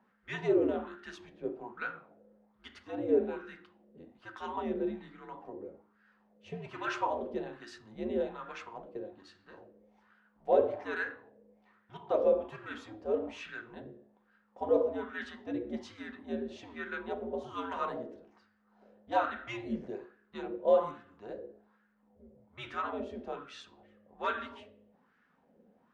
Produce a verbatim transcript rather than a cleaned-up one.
Bir diğer önemli tespit ve problem, gittikleri yerlerdeki kalma yerleriyle ilgili olan problem. Şimdiki Başbakanlık Genelgesi'nde, yeni yayınlanan Başbakanlık Genelgesi'nde valiliklere mutlaka bütün mevsim tarım işçilerinin konaklayabilecekleri geçici yer, yerleşim yerlerinin yapılması zorunlu hale getirildi. Yani bir ilde, diyelim A ilinde bir tane mevsim tarım işçisi var. Valilik